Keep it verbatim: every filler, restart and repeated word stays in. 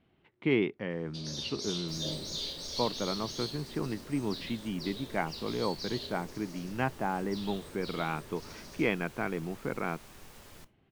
che ehm, so- ehm, porta alla nostra attenzione il primo C D dedicato alle opere sacre di Natale Monferrato. Chi è Natale Monferrato?